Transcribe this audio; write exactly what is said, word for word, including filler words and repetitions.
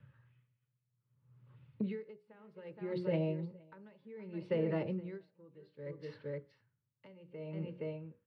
You're, it sounds like you're saying, I'm not hearing you say that in your school district, district anything, anything